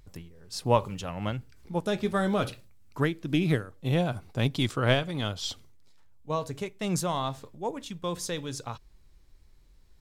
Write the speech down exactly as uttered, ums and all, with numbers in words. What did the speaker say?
the years. Welcome, gentlemen. Well, thank you very much. Great to be here. Yeah, thank you for having us. Well, to kick things off, what would you both say was a